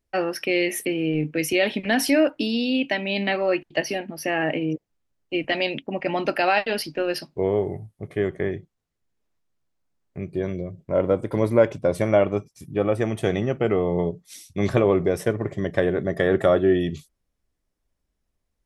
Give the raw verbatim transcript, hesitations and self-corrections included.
dos, que es eh, pues ir al gimnasio y también hago equitación, o sea, eh, eh, también como que monto caballos y todo eso. Oh, ok, ok, entiendo. La verdad, ¿cómo es la equitación? La verdad, yo lo hacía mucho de niño, pero nunca lo volví a hacer porque me cayó, me cayó el caballo y